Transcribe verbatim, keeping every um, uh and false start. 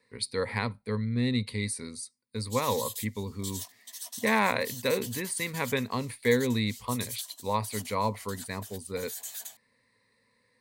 There's there have there are many cases as well of people who, yeah, it does this seem have been unfairly punished, lost their job for examples that